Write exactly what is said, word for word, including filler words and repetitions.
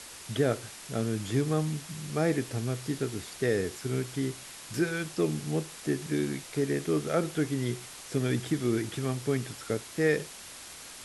じゃあ、あのじゅうまんマイル溜まっていたとして、そのうちずーっと持ってるけれど、ある時にその一部いちまんポイント使って